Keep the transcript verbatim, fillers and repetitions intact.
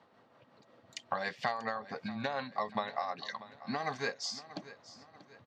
I found out that none of my audio, none of this,